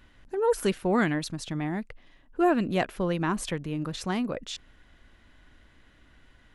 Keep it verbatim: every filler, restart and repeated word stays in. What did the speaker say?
They're mostly foreigners, Mister Merrick, who haven't yet fully mastered the English language.